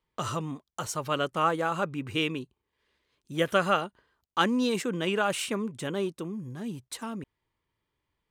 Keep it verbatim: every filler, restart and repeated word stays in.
अहम् असफलतायाः बिभेमि, यतः अन्येषु नैराश्यं जनयितुं न इच्छामि।